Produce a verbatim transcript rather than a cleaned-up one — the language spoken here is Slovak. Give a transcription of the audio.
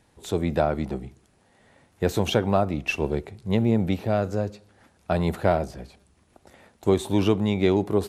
otcovi Dávidovi. Ja som však mladý človek, neviem vychádzať ani vchádzať. Tvoj služobník je uprostred